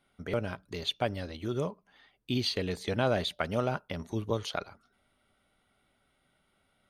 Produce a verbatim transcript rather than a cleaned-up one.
Campeona de España de judo y seleccionada española en fútbol sala.